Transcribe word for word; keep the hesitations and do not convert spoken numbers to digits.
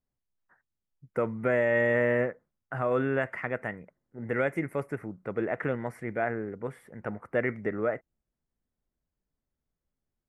طب آه، هقول لك حاجة تانية. دلوقتي الفاست فود، طب الأكل المصري بقى اللي بص أنت مغترب دلوقتي.